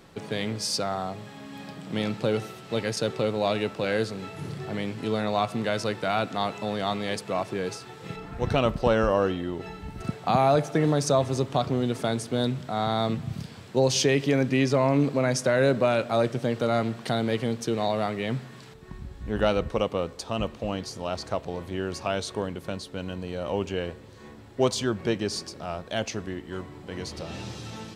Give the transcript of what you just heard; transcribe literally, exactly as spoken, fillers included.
Things. Uh, I mean, play with, like I said, play with a lot of good players, and I mean, you learn a lot from guys like that, not only on the ice but off the ice. What kind of player are you? Uh, I like to think of myself as a puck-moving defenseman. Um, a little shaky in the D zone when I started, but I like to think that I'm kind of making it to an all-around game. You're a guy that put up a ton of points in the last couple of years, highest scoring defenseman in the uh, O J. What's your biggest uh, attribute, your biggest uh,